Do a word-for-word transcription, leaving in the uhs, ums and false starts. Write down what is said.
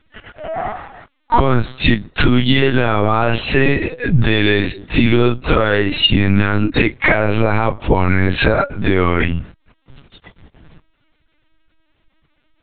constituye la base del estilo tradicional de casa japonesa de hoy.